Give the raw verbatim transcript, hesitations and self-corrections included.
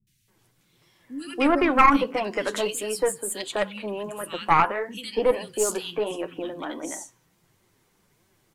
We would be wrong to think that because Jesus was in such communion with the Father, he didn't feel the sting of human loneliness.